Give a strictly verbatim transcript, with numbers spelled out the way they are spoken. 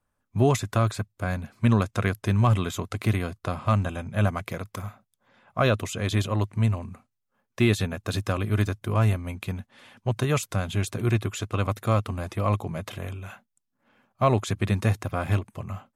Vuosi taaksepäin minulle tarjottiin mahdollisuutta kirjoittaa Hannelen elämäkertaa. Ajatus ei siis ollut minun. Tiesin, että sitä oli yritetty aiemminkin, mutta jostain syystä yritykset olivat kaatuneet jo alkumetreillä. Aluksi pidin tehtävää helppona.